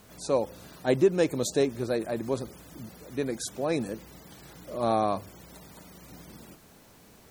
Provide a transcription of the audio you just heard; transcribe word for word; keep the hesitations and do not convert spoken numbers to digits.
So I did make a mistake because I, I wasn't didn't explain it. Uh,